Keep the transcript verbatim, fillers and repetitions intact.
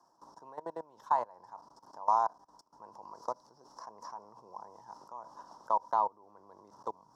คือไม่ไม่ได้มีไข้อะไรนะครับแต่ว่ามันผมมันก็รู้สึกคันๆหัวอย่างเงี้ยครับก็เกาๆดูมันเหมือนมีตุ่ม